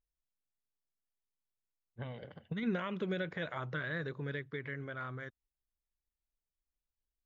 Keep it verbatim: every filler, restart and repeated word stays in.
हम्म, नहीं नाम तो मेरा खैर आता है, देखो मेरा एक पेटेंट में नाम है।